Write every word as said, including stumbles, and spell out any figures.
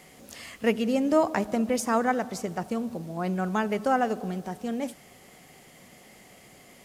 requiriendo a esta empresa ahora la presentación, como es normal, de toda la documentación necesaria